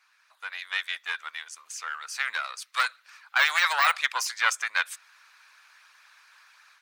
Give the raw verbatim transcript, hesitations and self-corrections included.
than he maybe did when he was in the service. Who knows? But, I mean, we have a lot of people suggesting that